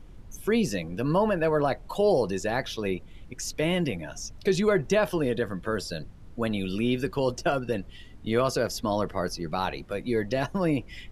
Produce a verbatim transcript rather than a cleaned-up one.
freezing. The moment that we're like cold is actually expanding us. Because you are definitely a different person when you leave the cold tub than you also have smaller parts of your body, but you're definitely